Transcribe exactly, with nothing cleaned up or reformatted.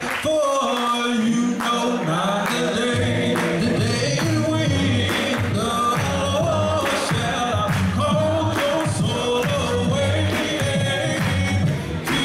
For you know not the day, the day when the Lord shall hold your soul away.